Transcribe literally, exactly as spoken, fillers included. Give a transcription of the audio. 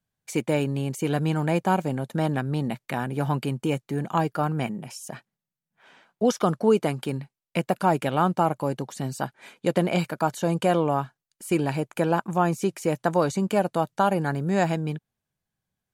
Siksi tein niin, sillä minun ei tarvinnut mennä minnekään johonkin tiettyyn aikaan mennessä. Uskon kuitenkin, että kaikella on tarkoituksensa, joten ehkä katsoin kelloa sillä hetkellä vain siksi, että voisin kertoa tarinani myöhemmin,